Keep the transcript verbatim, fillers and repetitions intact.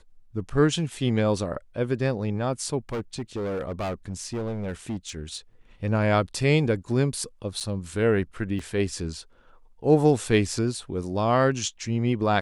The Persian females are evidently not so particular about concealing their features, and I obtained a glimpse of some very pretty faces, oval faces with large, dreamy black